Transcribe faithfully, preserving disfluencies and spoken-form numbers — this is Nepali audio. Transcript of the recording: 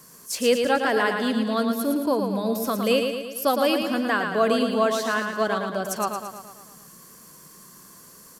क्षेत्रका लागि मनसुनको मौसमले सबैभन्दा बढी वर्षा गराउँदछ।